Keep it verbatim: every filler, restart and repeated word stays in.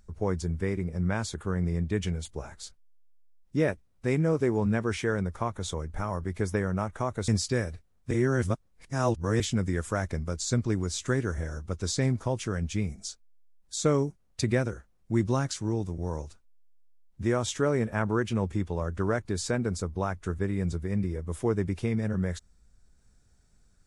anthropoids invading and massacring the indigenous blacks. Yet, they know they will never share in the Caucasoid power because they are not Caucasoid. Instead, they are a calibration of the Afrakan but simply with straighter hair but the same culture and genes. So, together, we blacks rule the world. The Australian Aboriginal people are direct descendants of black Dravidians of India before they became intermixed.